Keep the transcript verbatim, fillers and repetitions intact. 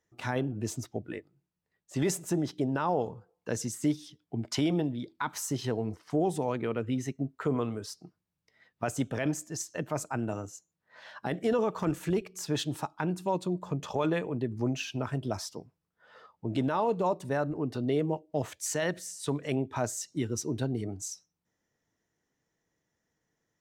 kein Wissensproblem. Sie wissen ziemlich genau, dass Sie sich um Themen wie Absicherung, Vorsorge oder Risiken kümmern müssten. Was Sie bremst, ist etwas anderes. Ein innerer Konflikt zwischen Verantwortung, Kontrolle und dem Wunsch nach Entlastung. Und genau dort werden Unternehmer oft selbst zum Engpass ihres Unternehmens.